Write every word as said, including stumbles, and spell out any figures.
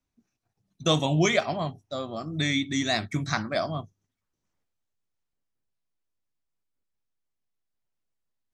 Tôi vẫn quý ổng không, tôi vẫn đi đi làm trung thành với ổng không.